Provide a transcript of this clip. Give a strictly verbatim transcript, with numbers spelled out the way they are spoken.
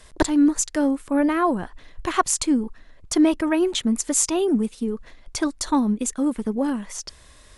but I must go for an hour, perhaps two, to make arrangements for staying with you till Tom is over the worst."